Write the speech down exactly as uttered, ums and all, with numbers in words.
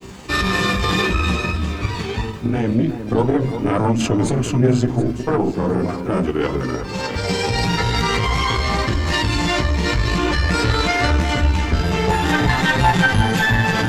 Dnevni program na romskom i srpskom jeziku prvog programa Radio L N R.